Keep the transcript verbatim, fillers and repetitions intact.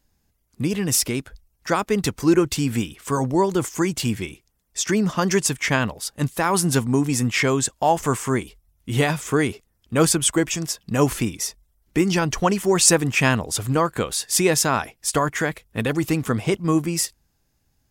Need an escape? Drop into Pluto T V for a world of free T V. Stream hundreds of channels and thousands of movies and shows all for free. Yeah, free. No subscriptions, no fees. Binge on twenty-four seven channels of Narcos, C S I, Star Trek, and everything from hit movies